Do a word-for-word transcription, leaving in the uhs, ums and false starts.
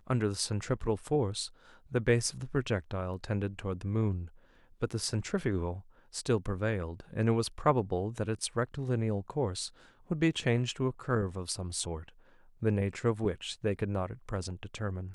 Under the centripetal force, the base of the projectile tended toward the moon, but the centrifugal still prevailed, and it was probable that its rectilineal course would be changed to a curve of some sort, the nature of which they could not at present determine.